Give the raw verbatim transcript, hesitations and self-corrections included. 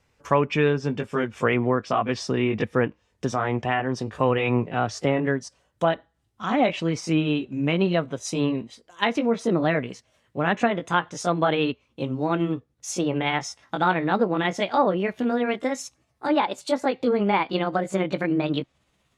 approaches and different frameworks, obviously, different design patterns and coding uh, standards. But I actually see many of the themes, I see more similarities. When I try to talk to somebody in one C M S about another one, I say, oh, you're familiar with this? Oh, yeah, it's just like doing that, you know, but it's in a different menu.